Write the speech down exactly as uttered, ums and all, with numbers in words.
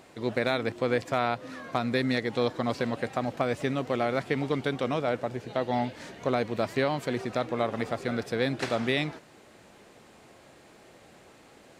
Recuperar después de esta pandemia que todos conocemos que estamos padeciendo, pues la verdad es que muy contento, ¿no?, de haber participado con, con la Diputación, felicitar por la organización de este evento también.